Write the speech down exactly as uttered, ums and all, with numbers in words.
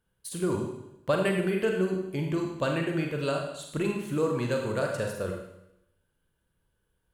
స్లు పన్నెండు మీటర్లు ఇంటూ పన్నెండు మీటర్ల స్ప్రింగ్ ఫ్లోర్ మీద కూడా చేస్తారు.